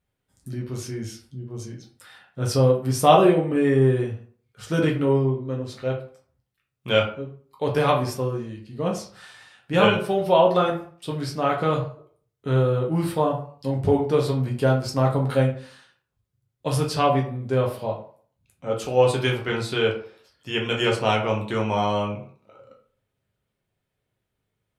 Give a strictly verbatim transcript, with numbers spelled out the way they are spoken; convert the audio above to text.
Lige præcis, lige præcis. Altså, vi starter jo med slet ikke noget manuskript. Ja. Og det har vi stadig ikke også. Vi har ja. en form for outline, som vi snakker øh, ud fra. Nogle punkter, som vi gerne vil snakke omkring. Og så tager vi den derfra. Jeg tror også, at det i forbindelse, de emner, vi har snakket om, det var meget